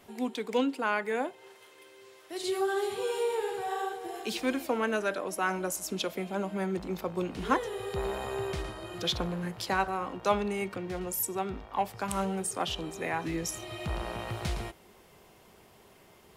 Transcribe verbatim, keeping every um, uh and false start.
Gute Grundlage. Ich würde von meiner Seite aus sagen, dass es mich auf jeden Fall noch mehr mit ihm verbunden hat. Da standen halt Chiara und Dominik und wir haben das zusammen aufgehangen. Es war schon sehr süß.